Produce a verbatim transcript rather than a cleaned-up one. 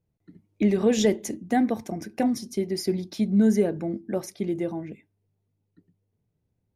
Il rejette d'importantes quantités de ce liquide nauséabond lorsqu'il est dérangé.